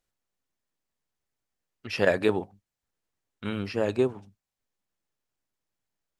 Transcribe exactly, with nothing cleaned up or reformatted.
مش هيعجبه. مم، مش هيعجبه.